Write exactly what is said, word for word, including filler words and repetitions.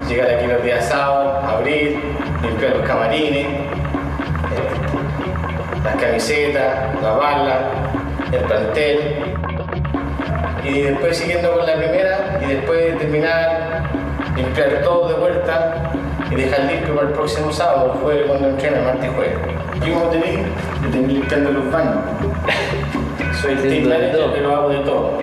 Llegar aquí los días sábados, abrir, limpiar los camarines, eh, las camisetas, lavarlas, el plantel. Y después siguiendo con la primera y después terminar, limpiar todo de vuelta y dejar limpio para el próximo sábado, el jueves cuando entrena, martes y jueves. Yo como te dije, yo tengo limpiando los baños. Soy el team manager, pero hago de todo.